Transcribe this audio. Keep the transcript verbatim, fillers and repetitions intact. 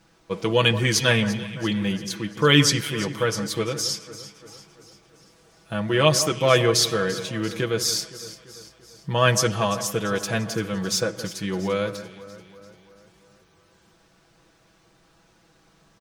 But the one in whose name we meet, we praise you for your presence with us. And we ask that by your Spirit you would give us minds and hearts that are attentive and receptive to your word.